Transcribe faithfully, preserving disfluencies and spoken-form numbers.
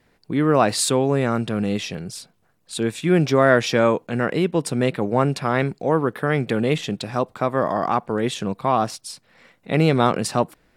We rely solely on donations. So if you enjoy our show and are able to make a one-time or recurring donation to help cover our operational costs, any amount is helpful.